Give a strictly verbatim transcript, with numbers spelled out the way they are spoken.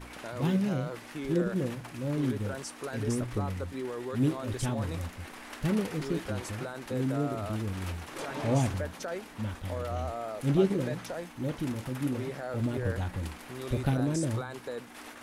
Uh, we have here Uri transplant is the plot that we were working on this morning. Uri transplanted uh, Chinese petchai or uh, petchai. We have here newly transplanted